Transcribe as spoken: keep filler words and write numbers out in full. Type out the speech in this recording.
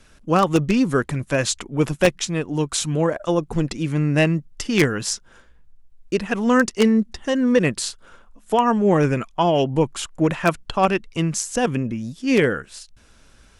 while the beaver confessed with affectionate looks more eloquent even than tears. It had learnt in ten minutes far more than all books would have taught it in seventy years.